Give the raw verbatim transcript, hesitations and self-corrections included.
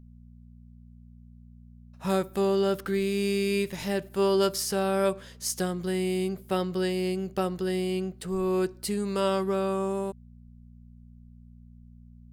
Heart full of grief, head full of sorrow, stumbling, fumbling, bumbling toward tomorrow.